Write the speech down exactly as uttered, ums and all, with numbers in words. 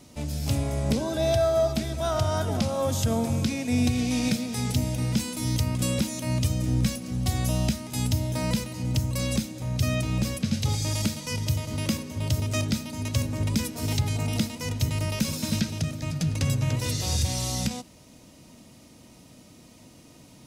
ভুলে অভিমান সঙ্গিনী